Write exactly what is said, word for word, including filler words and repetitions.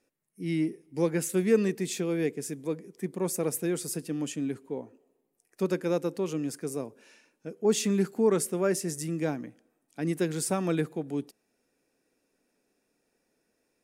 И благословенный ты человек, если ты просто расстаешься с этим очень легко. Кто-то когда-то тоже мне сказал, очень легко расставайся с деньгами. Они так же само легко будут